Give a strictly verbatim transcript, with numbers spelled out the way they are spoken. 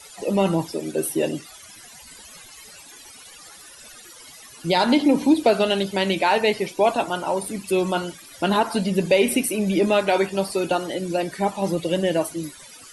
Immer noch so ein bisschen. Ja, nicht nur Fußball, sondern ich meine, egal welche Sportart man ausübt, so man man hat so diese Basics irgendwie immer, glaube ich, noch so dann in seinem Körper so drinne, dass ein